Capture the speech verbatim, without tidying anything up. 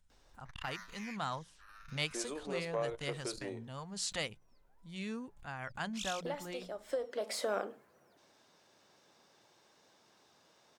A pipe in the mouth makes it clear that there has been no mistake. You are undoubtedly... Lass dich auf Füllplex hören.